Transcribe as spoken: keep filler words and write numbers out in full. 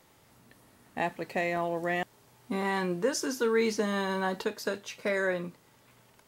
applique all around. And this is the reason I took such care in